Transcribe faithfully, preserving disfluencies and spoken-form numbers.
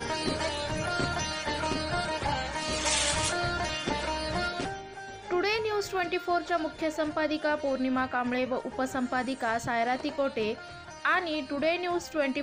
today news चोवीस च्या मुख्य संपादिका पौर्णिमा कांबळे व उपसंपादिका सायरा तिकोटे आणि टुडे न्यूज चोवीस